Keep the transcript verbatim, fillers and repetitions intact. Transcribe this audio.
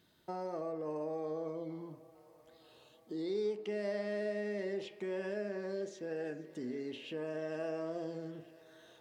Ékes köszöntéssel